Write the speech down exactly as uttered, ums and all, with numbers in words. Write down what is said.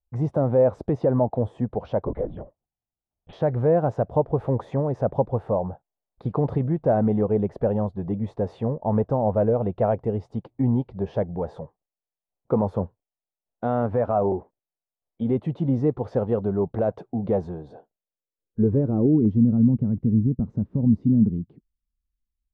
Il existe un verre spécialement conçu pour chaque occasion. Chaque verre a sa propre fonction et sa propre forme, qui contribuent à améliorer l'expérience de dégustation en mettant en valeur les caractéristiques uniques de chaque boisson. Commençons. Un verre à eau. Il est utilisé pour servir de l'eau plate ou gazeuse. Le verre à eau est généralement caractérisé par sa forme cylindrique,